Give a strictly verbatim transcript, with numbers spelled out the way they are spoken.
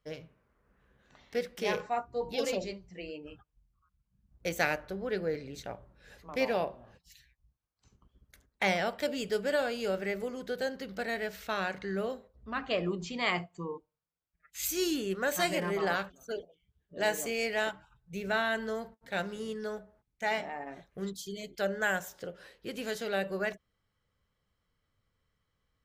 Sì. Mi ha Perché fatto io pure i so, centrini. esatto, pure quelli c'ho. Però, Madonna. eh, ho capito, però io avrei voluto tanto imparare a farlo. Ma che è l'uncinetto? Sì, ma Ma sai sei che una relax? pazza. La Vero? sera, divano, camino, tè, Eh. uncinetto a nastro. Io ti faccio la coperta